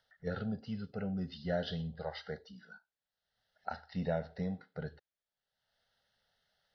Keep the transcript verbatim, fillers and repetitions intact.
é remetido para uma viagem introspectiva. Há que tirar tempo para